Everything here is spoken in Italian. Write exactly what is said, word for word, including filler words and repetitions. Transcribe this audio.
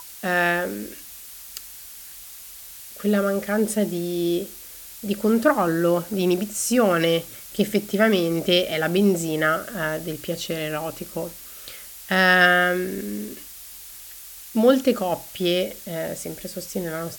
ehm, quella mancanza di, di controllo, di inibizione, che effettivamente è la benzina eh, del piacere erotico. Ehm, molte coppie, eh, sempre sostiene la,